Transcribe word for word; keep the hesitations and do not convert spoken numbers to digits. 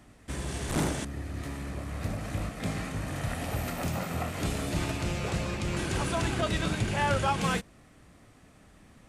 That's only because he doesn't care about my